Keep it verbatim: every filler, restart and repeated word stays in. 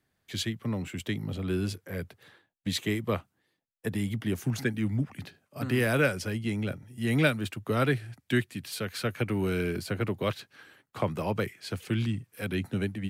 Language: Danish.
kan se på nogle systemer således, at vi skaber, at det ikke bliver fuldstændig umuligt. Og mm. det er det altså ikke i England. I England, hvis du gør det dygtigt, så, så, kan, du, øh, så kan du godt komme derop af. Selvfølgelig er det ikke nødvendigvis